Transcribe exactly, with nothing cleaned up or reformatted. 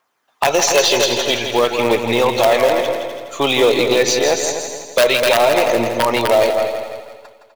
Other sessions included working with Neil Diamond, Julio Iglesias, Buddy Guy, and Bonnie Raitt.